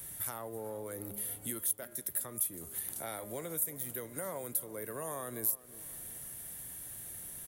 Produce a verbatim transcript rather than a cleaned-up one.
Powell, and you expect it to come to you. Uh, one of the things you don't know until later on is